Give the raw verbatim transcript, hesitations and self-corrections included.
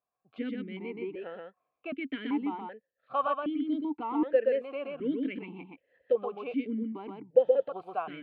جب میں نے دیکھا کہ طالبان خواتین کو کام کرنے سے روک رہے ہیں تو مجھے ان پر بہت غصہ آیا۔